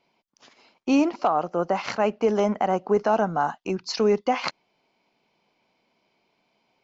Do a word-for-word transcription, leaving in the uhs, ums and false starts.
Un ffordd o ddechrau dilyn yr egwyddor yma yw trwy'r dechrau